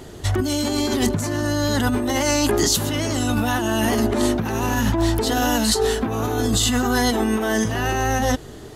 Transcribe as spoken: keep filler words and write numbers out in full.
Needed to, to make this feel right. I just want you in my life.